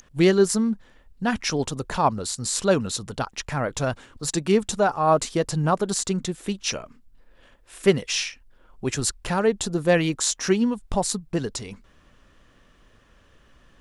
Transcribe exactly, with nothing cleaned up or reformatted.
Realism, natural to the calmness and slowness of the Dutch character, was to give to their art yet another distinctive feature, finish, which was carried to the very extreme of possibility.